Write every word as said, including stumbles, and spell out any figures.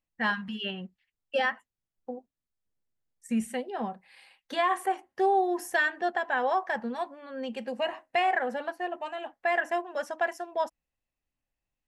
También. ¿Qué haces tú? Sí, señor. ¿Qué haces tú usando tapaboca? Tú no, no- ni que tú fueras perro, eso no se lo ponen los perros, eso, es un- eso parece un bozal.